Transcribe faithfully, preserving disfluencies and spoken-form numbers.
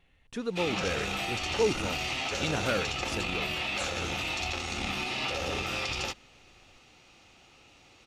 To the mulberry, with both of them, in a hurry, said the old man.